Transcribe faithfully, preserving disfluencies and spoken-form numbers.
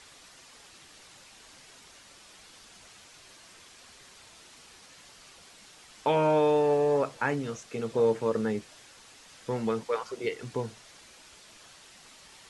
Oh, años que no juego Fortnite. Fue un buen juego en su tiempo.